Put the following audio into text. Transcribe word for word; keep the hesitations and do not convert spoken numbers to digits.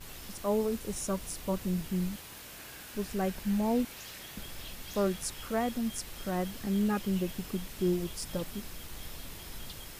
There's always a soft spot in him. It was like mold, for it spread and spread, and nothing that you could do would stop it.